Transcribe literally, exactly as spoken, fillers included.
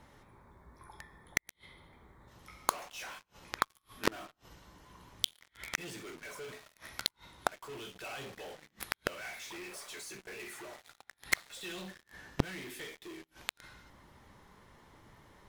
Gotcha. Now, here's a good method. I call it dive bombing, though actually it's just a belly flop. Still, very effective.